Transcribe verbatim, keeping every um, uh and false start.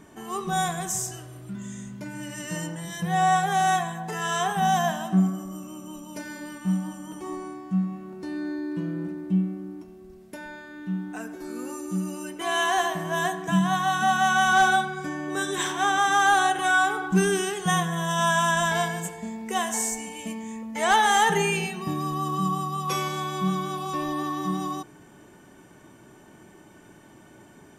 masuk ke nerakamu. Aku datang mengharap belas kasih darimu.